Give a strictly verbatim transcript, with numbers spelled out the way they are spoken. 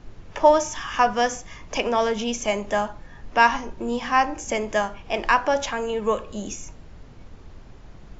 Post-Harvest Technology Centre, Bayanihan Centre and Upper Changi Road East.